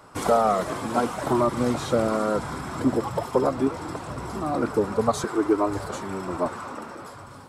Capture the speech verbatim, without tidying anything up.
Tak, najpopularniejsze piwo w Holandii, no ale to do naszych regionalnych to się nie umywa.